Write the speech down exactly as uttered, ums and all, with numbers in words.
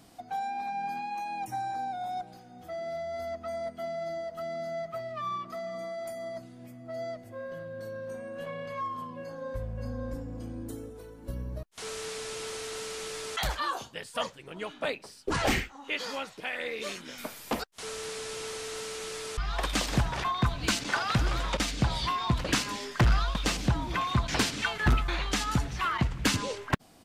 There's something on your face. It was pain.